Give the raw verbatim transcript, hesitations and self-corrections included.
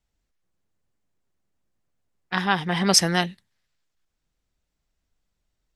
Ajá, es más emocional.